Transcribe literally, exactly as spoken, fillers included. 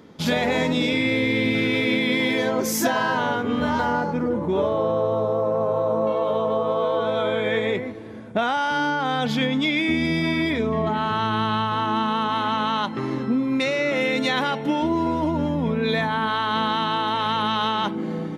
Женился на другой, а женила меня пуля.